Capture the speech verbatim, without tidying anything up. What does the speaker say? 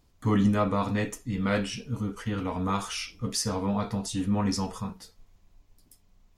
Paulina Barnett et Madge reprirent leur marche, observant attentivement les empreintes.